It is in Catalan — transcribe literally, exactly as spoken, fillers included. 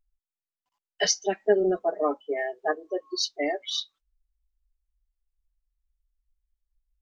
Es tracta d'una parròquia d'hàbitat dispers.